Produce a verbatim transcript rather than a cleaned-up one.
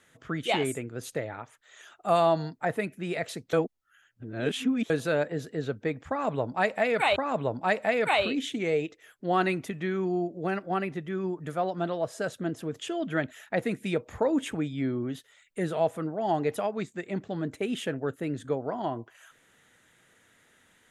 appreciating yes. the staff. Um, I think the execution is a is is a big problem. I I have right. problem. I I appreciate right. wanting to do when wanting to do developmental assessments with children. I think the approach we use is often wrong. It's always the implementation where things go wrong.